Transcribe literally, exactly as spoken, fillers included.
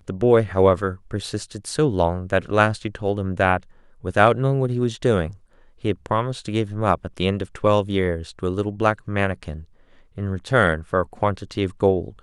The boy, however, persisted so long that at last he told him that, without knowing what he was doing, he had promised to give him up at the end of twelve years to a little black mannikin in return for a quantity of gold.